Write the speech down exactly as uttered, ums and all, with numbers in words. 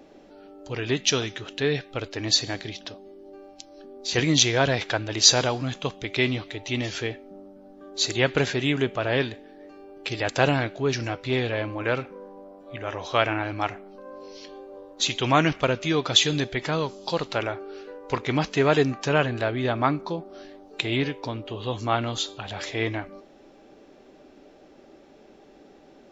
por el hecho de que ustedes pertenecen a Cristo. Si alguien llegara a escandalizar a uno de estos pequeños que tiene fe, sería preferible para él que le ataran al cuello una piedra de moler y lo arrojaran al mar. Si tu mano es para ti ocasión de pecado, córtala, porque más te vale entrar en la vida manco que ir con tus dos manos a la gehenna.